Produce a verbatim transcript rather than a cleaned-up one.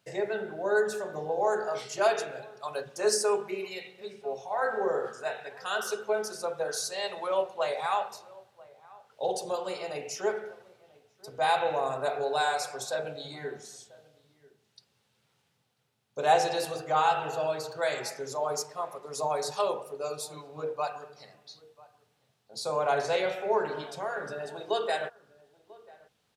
given words from the Lord of judgment on a disobedient people, hard words that the consequences of their sin will play out, ultimately in a trip to Babylon that will last for seventy years. But as it is with God, there's always grace, there's always comfort, there's always hope for those who would but repent. And so at Isaiah forty, he turns, and as we looked at it,